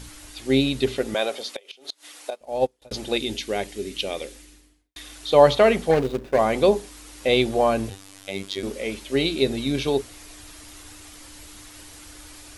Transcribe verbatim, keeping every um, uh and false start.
three different manifestations that all pleasantly interact with each other. So our starting point is a triangle, A one, A two, A three, in the usual